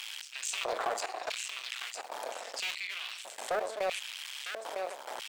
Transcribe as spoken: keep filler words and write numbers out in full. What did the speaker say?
and see the cards. So you kick it off.